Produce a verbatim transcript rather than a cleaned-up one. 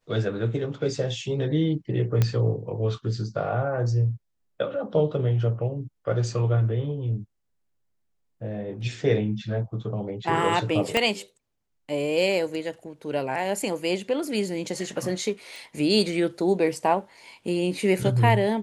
Pois é, mas eu queria muito conhecer a China ali, queria conhecer o- algumas coisas da Ásia. É o Japão também. O Japão parece ser um lugar bem é, diferente, né, culturalmente, igual Ah, você bem falou. diferente. É, eu vejo a cultura lá, assim, eu vejo pelos vídeos, a gente assiste bastante vídeo de YouTubers e tal, e a gente vê e fala, Uhum. caramba.